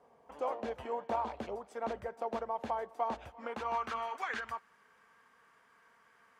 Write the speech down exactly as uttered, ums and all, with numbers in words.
Talk the future, youths in the ghetto, what am I fight for? Me don't know why them a